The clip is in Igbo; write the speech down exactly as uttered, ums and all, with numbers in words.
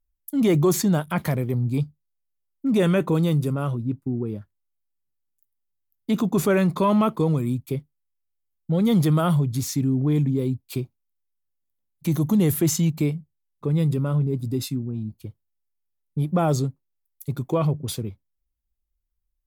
m ga-egosi na akarịrị m gị. M ga-eme ka onye njem ahụ yipụ uwe ya. Ikuku fere nke ọma ka o nwere ike, ma onye njem ahụ jisiri uwe elu ya ike. Ka ikuku na-efesi ike ka onye njem ahụ na-ejidesi uwe ya ike. N'ikpeazụ, ikuku ahụ kwụsịrị.